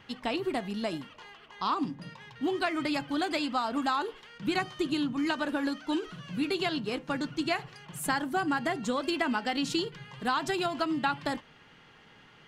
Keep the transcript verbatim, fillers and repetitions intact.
கைவிடவில்லை. ஆம், உங்களுடைய குலதெய்வ அருளால் விரக்தியில் உள்ளவர்களுக்கும் விடியல் ஏற்படுத்திய சர்வமத ஜோதிட மகரிஷி ராஜயோகம் டாக்டர்